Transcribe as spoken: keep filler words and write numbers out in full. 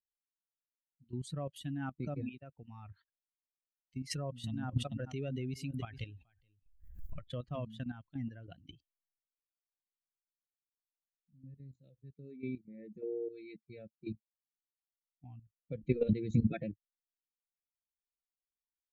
दूसरा ऑप्शन है आपका मीरा कुमार, तीसरा ऑप्शन है आपका प्रतिभा देवी सिंह पाटिल और चौथा ऑप्शन है आपका इंदिरा गांधी। मेरे हिसाब से तो यही है जो ये थी आपकी कौन प्रतिभा देवी सिंह पाटिल।